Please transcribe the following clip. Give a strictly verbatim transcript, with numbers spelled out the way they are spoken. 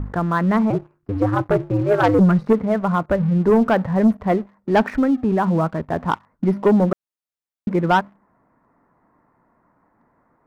का मानना है कि जहाँ पर टीले वाली मस्जिद है वहाँ पर हिंदुओं का धर्म स्थल लक्ष्मण टीला हुआ करता था, जिसको मुगल गिरवा